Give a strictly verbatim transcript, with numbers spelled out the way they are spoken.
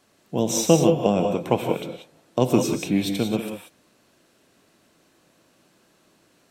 While some admired the prophet, others accused him of